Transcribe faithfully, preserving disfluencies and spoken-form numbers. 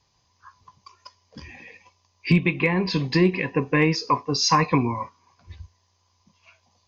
He began to dig at the base of the sycamore.